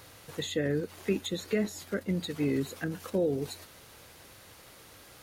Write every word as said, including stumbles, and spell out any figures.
The show features guests for interviews and calls.